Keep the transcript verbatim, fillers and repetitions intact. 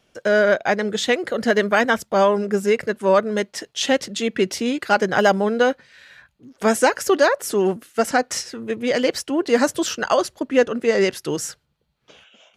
äh, einem Geschenk unter dem Weihnachtsbaum gesegnet worden mit ChatGPT, gerade in aller Munde. Was sagst du dazu? Was hat, wie erlebst du die? Hast du es schon ausprobiert und wie erlebst du es?